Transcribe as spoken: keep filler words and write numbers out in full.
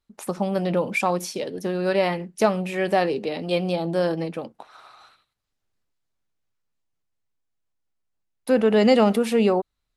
普通的那种烧茄子，就有点酱汁在里边，黏黏的那种。对对对，那种就是有